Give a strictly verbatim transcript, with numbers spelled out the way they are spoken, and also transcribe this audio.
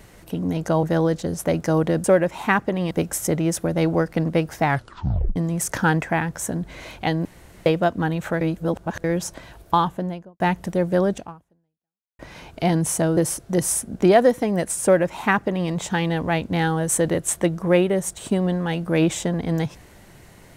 They go villages, they go to sort of happening in big cities where they work in big factories in these contracts and, and save up money for villagers. Often they go back to their village, often they don't. And so this, this, the other thing that's sort of happening in China right now is that it's the greatest human migration in the